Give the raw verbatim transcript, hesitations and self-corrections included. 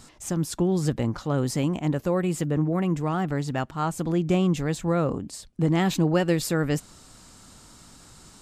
Some schools have been closing, and authorities have been warning drivers about possibly dangerous roads. The National Weather Service